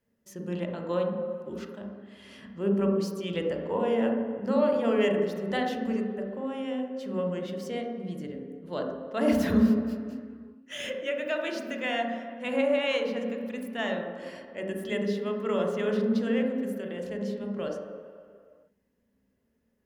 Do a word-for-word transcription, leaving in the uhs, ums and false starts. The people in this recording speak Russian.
Были огонь, пушка. Вы пропустили такое, но я уверена, что и дальше будет такое, чего мы еще все не видели. Вот, поэтому я, как обычно, такая, хе-хе-хе, сейчас как представим этот следующий вопрос. Я уже не человека представляю, а следующий вопрос.